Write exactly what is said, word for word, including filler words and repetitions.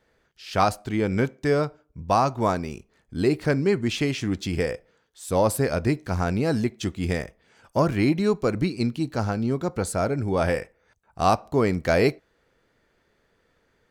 शास्त्रीय नृत्य, बागवानी, लेखन में विशेष रुचि है। सौ से अधिक कहानियां लिख चुकी हैं और रेडियो पर भी इनकी कहानियों का प्रसारण हुआ है। आपको इनका एक